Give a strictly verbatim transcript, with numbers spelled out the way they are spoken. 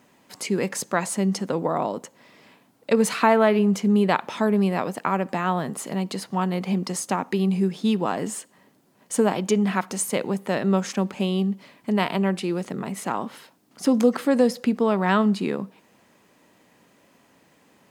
to express into the world. It was highlighting to me that part of me that was out of balance, and I just wanted him to stop being who he was so that I didn't have to sit with the emotional pain and that energy within myself. So look for those people around you.